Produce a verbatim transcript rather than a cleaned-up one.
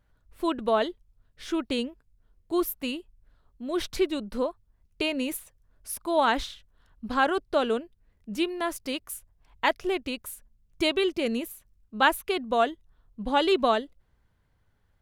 Football, shooting, কুস্তি, মুষ্ঠিযুদ্ধ, tennis, squash, ভারোত্তোলন, gymnastics, athletics, table tennis, basketball, volleyball.